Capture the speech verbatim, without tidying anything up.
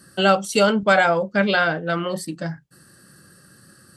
la opción para buscar la, la música.